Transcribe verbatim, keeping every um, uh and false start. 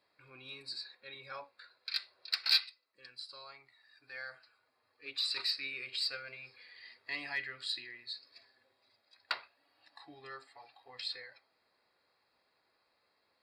who needs any help in installing their H sixty, H seventy, any Hydro series cooler from Corsair.